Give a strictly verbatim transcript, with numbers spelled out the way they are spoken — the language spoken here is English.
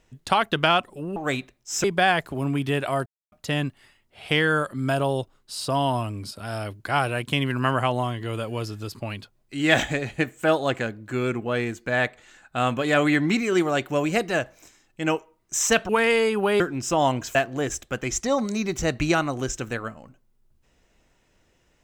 talked about right way back when we did our top ten hair metal songs. Uh, God, I can't even remember how long ago that was at this point. Yeah, it felt like a good ways back. Um, but yeah, we immediately were like, well, we had to, you know, separate way, way certain songs from that list, but they still needed to be on a list of their own.